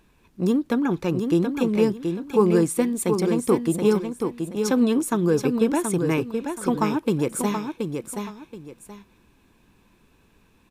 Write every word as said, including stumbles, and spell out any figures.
Những tấm lòng thành kính thiêng liêng của người dân dành cho lãnh tụ kính yêu. Trong những dòng người về quê Bác dịp này không khó để nhận ra.